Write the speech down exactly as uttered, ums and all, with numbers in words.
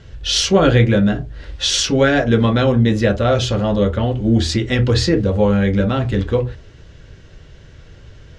soit un règlement, soit le moment où le médiateur se rendra compte où c'est impossible d'avoir un règlement, en quel cas